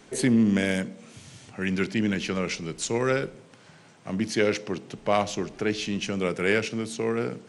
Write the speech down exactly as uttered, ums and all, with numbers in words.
Me rindërtimin e qendrave shëndetësore, ambicia është për të pasur treqind qendra të reja shëndetësore.